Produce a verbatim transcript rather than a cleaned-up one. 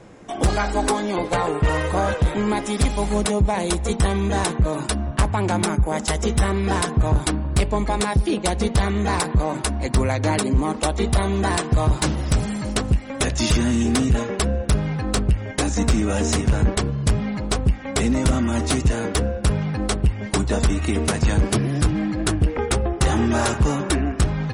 Oka kokonyo ga ukoko matiripo godoba ititambako apanga makwacha titambako epompa mafiga titambako egula gali moto titambako tatishainira tasitiwa siva eneva machita utafike pacha tambako